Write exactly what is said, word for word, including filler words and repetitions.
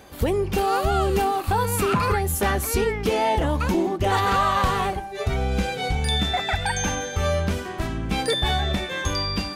Cuento uno, dos y tres, así quiero jugar.